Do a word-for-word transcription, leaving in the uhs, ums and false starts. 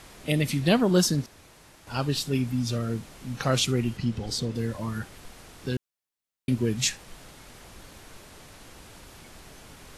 And if you've never listened, obviously these are incarcerated people, so there are there's language.